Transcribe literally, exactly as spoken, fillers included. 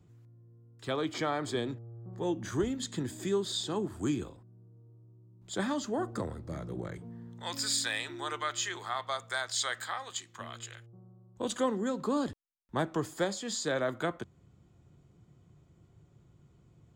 Kelly chimes in, well, dreams can feel so real. So how's work going, by the way? Well, it's the same. What about you? How about that psychology project? Well, it's going real good. My professor said I've got